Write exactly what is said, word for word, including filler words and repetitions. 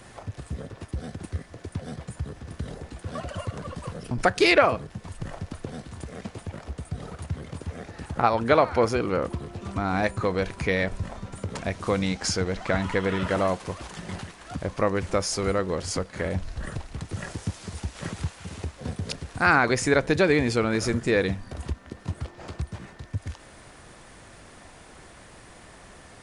Un taquino! Ah, il galoppo Silvio. Ma ecco perché è con X, perché anche per il galoppo è proprio il tasto per la corsa, ok. Ah, questi tratteggiati quindi sono dei sentieri.